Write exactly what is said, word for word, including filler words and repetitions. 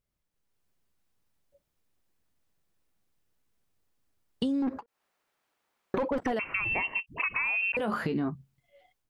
Tampoco está el hidrógeno.